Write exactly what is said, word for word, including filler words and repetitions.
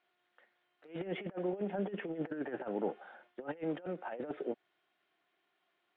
베이징시 당국은 현지 주민들을 대상으로 여행 전 바이러스